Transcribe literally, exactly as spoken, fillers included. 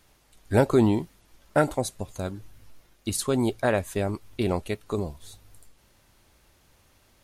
L'inconnu, intransportable, est soigné à la ferme et l'enquête commence.